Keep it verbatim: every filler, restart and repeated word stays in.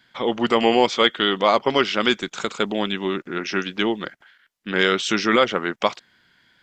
Au bout d'un moment, c'est vrai que bah après moi j'ai jamais été très très bon au niveau euh, jeu vidéo, mais mais euh, ce jeu-là j'avais